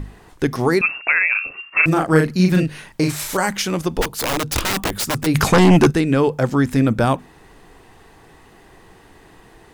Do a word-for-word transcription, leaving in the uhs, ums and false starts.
The great have not read even a fraction of the books on the topics that they claim that they know everything about.